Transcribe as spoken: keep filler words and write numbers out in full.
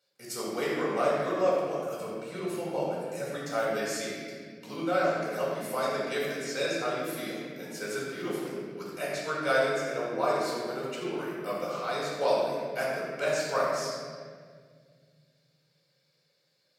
It's a way to remind your loved one of a beautiful moment every time they see it. Blue Nile can help you find the gift that says how you feel and says it beautifully, with expert guidance and a wide assortment of jewelry of the highest quality at the best price.